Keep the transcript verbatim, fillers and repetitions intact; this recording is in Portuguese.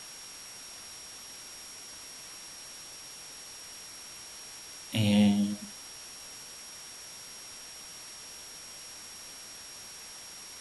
É...